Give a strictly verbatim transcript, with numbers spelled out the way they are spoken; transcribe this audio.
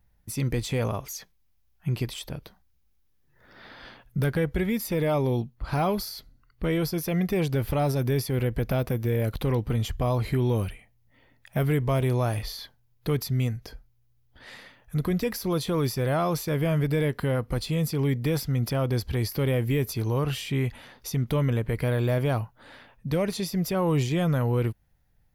zi pe ceilalți. Închid citatul. Dacă ai privit serialul House, păi o să-ți amintești de fraza deseori repetată de actorul principal Hugh Laurie. Everybody lies. Toți mint. În contextul acelui serial se avea în vedere că pacienții lui des minteau despre istoria vieții lor și simptomele pe care le aveau, deoarece simțeau o jenă ori